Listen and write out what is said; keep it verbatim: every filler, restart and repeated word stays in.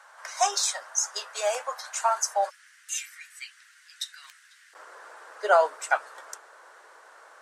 patience, he'd be able to transform everything into gold. Good old Trump.